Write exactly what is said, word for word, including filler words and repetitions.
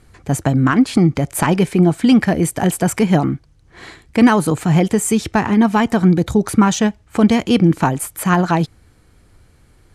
dass bei manchen der Zeigefinger flinker ist als das Gehirn. Genauso verhält es sich bei einer weiteren Betrugsmasche, von der ebenfalls zahlreich